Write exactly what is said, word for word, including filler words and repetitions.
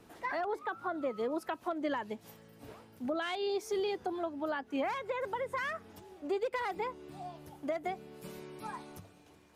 अरे उसका फोन दे दे, उसका फोन दिला दे। बुलाई इसलिए तुम लोग बुलाती है। दे बड़ी सा दीदी का है, दे दे दे